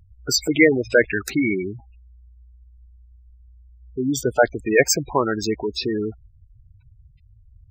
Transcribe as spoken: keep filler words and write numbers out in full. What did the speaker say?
Let's begin with vector p. We use the fact that the x component is equal to